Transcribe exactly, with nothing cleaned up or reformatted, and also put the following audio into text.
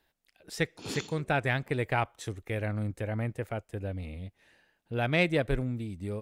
se, se contate anche le capture che erano interamente fatte da me, la media per un video